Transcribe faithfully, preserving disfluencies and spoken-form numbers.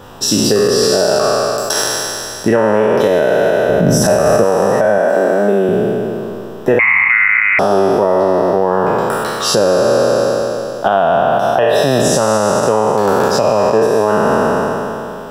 Caesars, uh, you don't make uh, this type of film uh, many different uh, where I was born. So uh, I've seen some film stuff like this one.